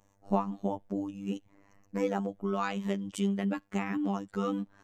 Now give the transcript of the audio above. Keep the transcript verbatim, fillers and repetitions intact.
Hoàng hồ bù鱼. Đây là một loại hình chuyên đánh bắt cá mòi cơm,